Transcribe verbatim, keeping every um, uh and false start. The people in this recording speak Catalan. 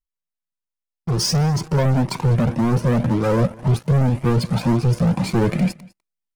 Els sis plànols compartides de la privada mostren els dos passadissos de la Passió de Crist.